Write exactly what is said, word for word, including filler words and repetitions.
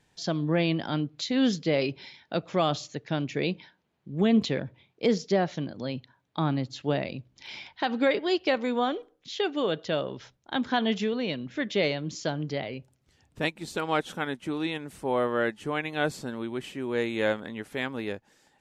some rain on Tuesday across the country. Winter is definitely on its way. Have a great week, everyone. Shavua Tov. I'm Chana Julian for J M Sunday. Thank you so much, Chana Julian, for uh, joining us, and we wish you a uh, and your family a